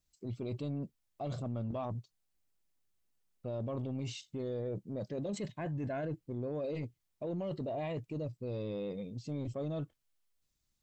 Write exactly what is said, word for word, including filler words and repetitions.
الفرقتين ارخم من بعض. فبرضه مش ما تقدرش تحدد، عارف اللي هو ايه، اول مره تبقى قاعد كده في سيمي فاينال